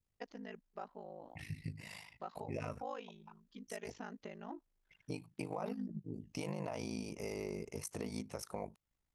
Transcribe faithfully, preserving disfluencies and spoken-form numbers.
a tener bajo, bajo Cuidado. ojo y qué interesante, ¿no? I- igual tienen ahí eh, estrellitas como